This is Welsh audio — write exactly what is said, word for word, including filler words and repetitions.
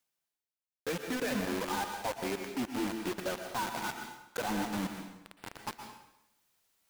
Rydw yw'r enw a rhoddir i fwydydd fel para, grawn.